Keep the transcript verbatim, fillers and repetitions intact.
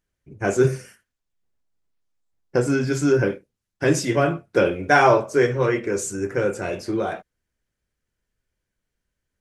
他是他是就是很很喜欢等到最后一个时刻才出来。